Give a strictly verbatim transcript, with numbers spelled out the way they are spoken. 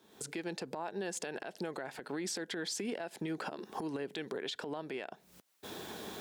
was given to botanist and ethnographic researcher C F Newcomb, who lived in British Columbia.